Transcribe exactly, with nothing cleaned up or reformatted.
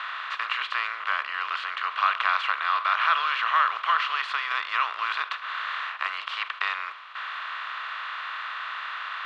It's interesting that you're listening to a podcast right now about how to lose your heart. Well, partially so that you don't lose it and you keep in